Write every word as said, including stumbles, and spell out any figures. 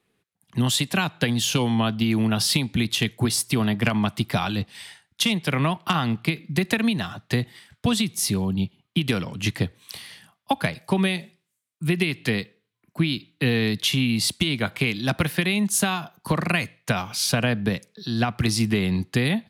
Non si tratta insomma di una semplice questione grammaticale, c'entrano anche determinate posizioni ideologiche. Ok, come vedete qui eh, ci spiega che la preferenza corretta sarebbe la presidente,